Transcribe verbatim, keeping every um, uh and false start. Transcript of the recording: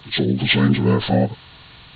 It's all the same to their father.